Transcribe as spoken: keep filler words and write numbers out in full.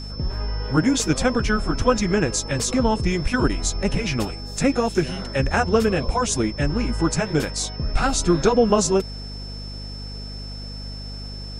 Reduce the temperature for twenty minutes and skim off the impurities occasionally. Take off the heat and add lemon and parsley and leave for ten minutes. Pass through double muslin.